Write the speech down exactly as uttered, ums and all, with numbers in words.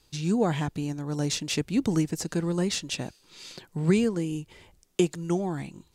you are happy in the relationship, you believe it's a good relationship. Really ignoring